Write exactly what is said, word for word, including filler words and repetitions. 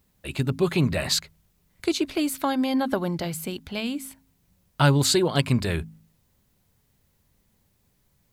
At the booking desk. Could you please find me another window seat, please? I will see what I can do.